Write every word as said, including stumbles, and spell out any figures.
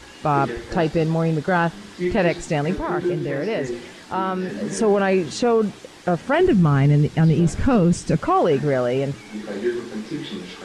uh, type in Maureen McGrath, TEDx Stanley Park, and there it is. Um, so when I showed a friend of mine in the, on the East Coast, a colleague really, and